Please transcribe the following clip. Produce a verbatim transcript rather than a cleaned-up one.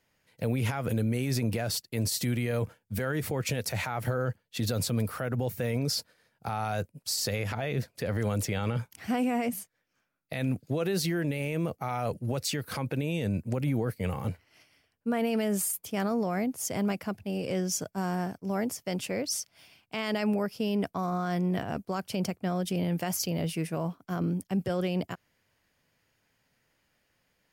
And we have an amazing guest in studio. Very fortunate to have her. She's done some incredible things. Uh, say hi to everyone, Tiana. Hi, guys. And what is your name? Uh, what's your company? And what are you working on? My name is Tiana Lawrence, and my company is uh, Lawrence Ventures. And I'm working on uh, blockchain technology and investing as usual. Um, I'm building